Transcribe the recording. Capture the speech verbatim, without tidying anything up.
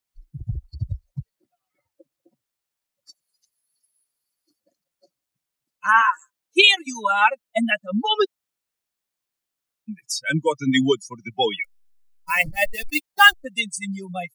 Ah, here you are, and at the moment... I'm got in the wood for the boy. I had every confidence in you, my